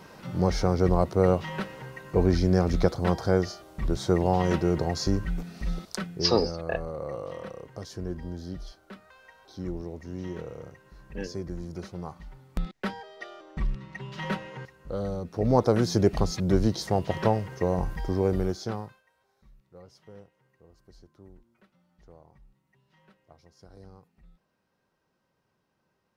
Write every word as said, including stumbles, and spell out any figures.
Moi, je suis un jeune rappeur originaire du quatre-vingt-treize, de Sevran et de Drancy, et euh, passionné de musique, qui aujourd'hui euh, essaye de vivre de son art. Euh, pour moi, tu as vu, c'est des principes de vie qui sont importants, tu vois. Toujours aimer les siens, le respect, le respect c'est tout, tu vois. L'argent c'est rien.